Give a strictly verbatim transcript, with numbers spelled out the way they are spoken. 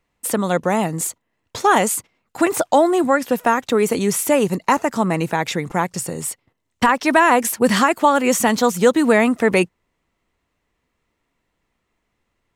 similar brands. Plus, Quince only works with factories that use safe and ethical manufacturing practices. Pack your bags with high-quality essentials you'll be wearing for vacation.